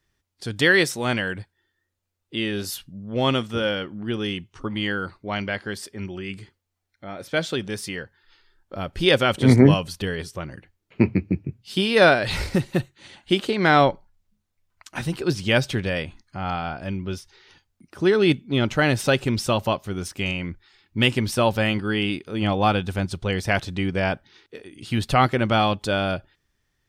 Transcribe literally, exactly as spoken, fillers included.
So Darius Leonard is one of the really premier linebackers in the league, uh, especially this year. Uh, P F F just mm-hmm. loves Darius Leonard. he uh, he came out, I think it was yesterday, uh, and was clearly, you know, trying to psych himself up for this game, make himself angry. You know, a lot of defensive players have to do that. He was talking about uh,